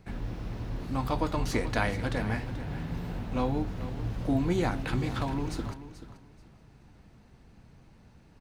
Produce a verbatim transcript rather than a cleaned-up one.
น้องเขาก็ต้องเสียใจเข้าใจไหมแล้วกูไม่อยากทำให้เขารู้สึก